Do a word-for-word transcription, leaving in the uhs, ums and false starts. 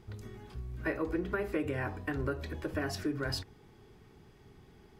I opened my Fig app and looked at the fast food restaurant.